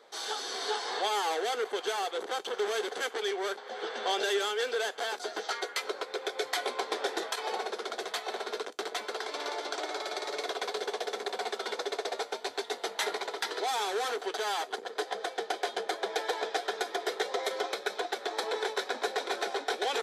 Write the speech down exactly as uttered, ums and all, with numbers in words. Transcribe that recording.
Wow, wonderful job, especially the way the Tiffany worked on the um, end of that passage. Wow, wonderful job.